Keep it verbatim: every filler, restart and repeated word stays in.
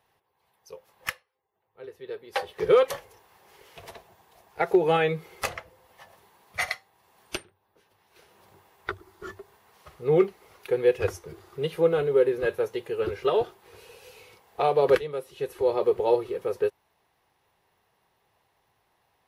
So, alles wieder wie es sich gehört. Akku rein. Nun können wir testen. Nicht wundern über diesen etwas dickeren Schlauch, aber bei dem, was ich jetzt vorhabe, brauche ich etwas besser.